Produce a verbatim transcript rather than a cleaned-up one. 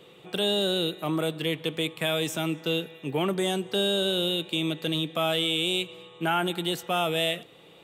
ਅੰਮ੍ਰਿਤ ਦ੍ਰਿਸ਼ਟ ਪੇਖਿਆ ਹੋਏ ਸੰਤ, ਗੁਣ ਬੇਅੰਤ ਕੀਮਤ ਨਹੀਂ ਪਾਏ। ਨਾਨਕ ਜਿਸ ਭਾਵੈ